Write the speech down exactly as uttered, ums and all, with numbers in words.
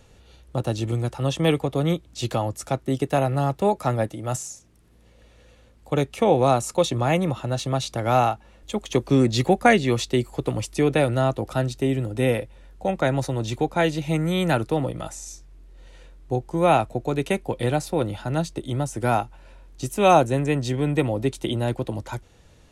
また自分が楽しめることに時間を使っていけたらなと考えています。これ今日は少し前にも話しましたが、ちょくちょく自己開示をしていくことも必要だよなと感じているので、今回もその自己開示編になると思います。僕はここで結構偉そうに話していますが、実は全然自分でもできていないこともた